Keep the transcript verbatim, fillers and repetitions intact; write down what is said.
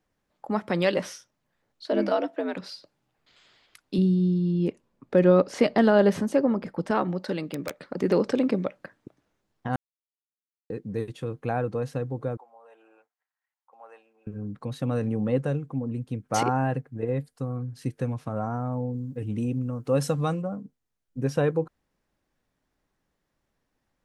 como españoles, sobre todo los Mm. primeros. Y, pero sí, en la adolescencia como que escuchaba mucho Linkin Park. ¿A ti te gusta Linkin Park? Ah, de de hecho, claro, toda esa época como del, como del, ¿cómo se llama? Del new metal, como Linkin Sí. Park, Deftones, System of a Down, Slipknot, todas esas bandas de esa época